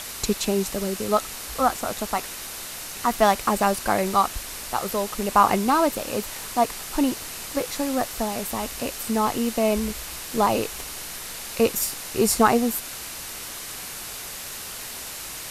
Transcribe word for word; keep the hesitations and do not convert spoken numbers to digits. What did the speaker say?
to change the way they look, all that sort of stuff. Like, I feel like as I was growing up, that was all coming about, and nowadays, like, honey, literally lip filler is like, it's not even like, it's it's not even